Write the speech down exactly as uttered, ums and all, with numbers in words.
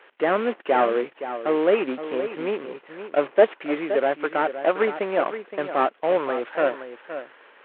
Down this gallery, a lady came to meet me, of such beauty that I forgot everything else and thought only of her.